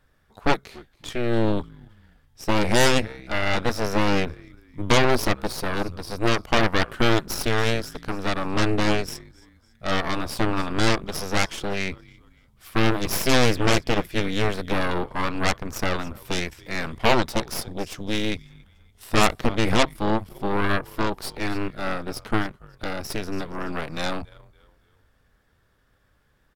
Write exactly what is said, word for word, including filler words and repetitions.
quick to say, hey, uh, this is a bonus episode. This is not part of our current series that comes out on Mondays uh, on the Sermon on the Mount. This is actually from a series Mike did a few years ago on reconciling faith and politics, which we thought could be helpful for folks in uh, this current uh, season that we're in right now.